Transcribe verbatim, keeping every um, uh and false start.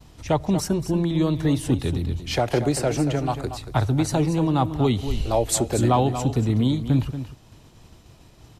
Și acum sunt un milion trei sute de mii. Și ar trebui să ajungem la câți? Ar trebui să ajungem înapoi la opt sute de mii, pentru